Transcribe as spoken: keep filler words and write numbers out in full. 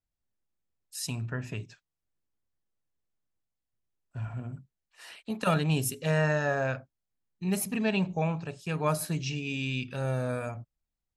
Sim, perfeito. Aham. Então, Lenice, é, nesse primeiro encontro aqui, eu gosto de